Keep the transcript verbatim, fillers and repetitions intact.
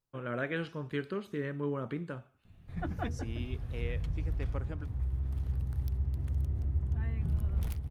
La verdad que esos conciertos tienen muy buena pinta. Sí, eh, fíjate, por ejemplo,